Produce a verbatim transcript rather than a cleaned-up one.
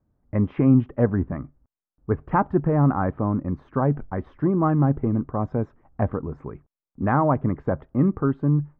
and changed everything. With Tap to Pay on iPhone and Stripe, I streamlined my payment process effortlessly. Now I can accept in-person,